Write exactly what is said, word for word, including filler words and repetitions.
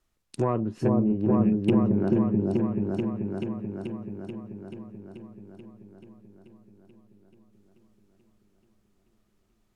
Vardır seninle ilgili metinler.